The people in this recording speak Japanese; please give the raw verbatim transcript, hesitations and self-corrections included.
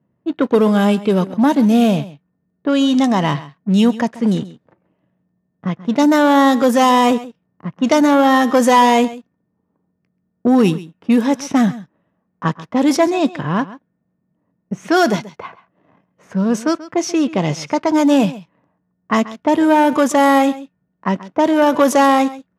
いいところが相手は困るね。と言いながら荷を担ぎ、空き棚はござい、空き棚はござい。おい、九八さん、空きたるじゃねえか？そうだった。そうそっかしいから仕方がねえ。空きたるはござい、空きたるはござい。